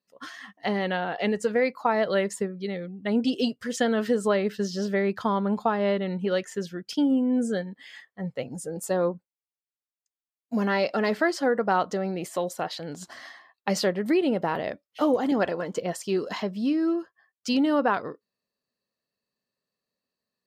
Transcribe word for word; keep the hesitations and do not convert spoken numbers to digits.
And uh, and it's a very quiet life. So, you know, ninety-eight percent of his life is just very calm and quiet, and he likes his routines and and things. And so when I when I first heard about doing these soul sessions, I started reading about it. Oh, I know what I wanted to ask you. Have you, do you know about